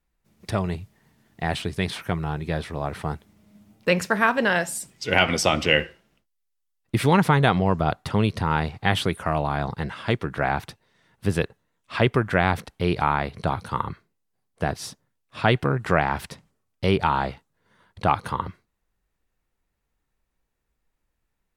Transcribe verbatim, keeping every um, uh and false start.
Tony, Ashley, thanks for coming on. You guys were a lot of fun. Thanks for having us. Thanks for having us on, Jared. If you want to find out more about Tony Tai, Ashley Carlisle, and Hyperdraft, visit hyperdraft A I dot com. That's hyperdraft A I dot com.